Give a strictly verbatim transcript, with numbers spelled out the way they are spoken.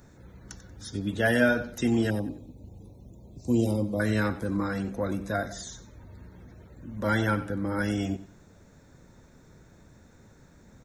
Sriwijaya tim yang punya banyak pemain kualitas, banyak pemain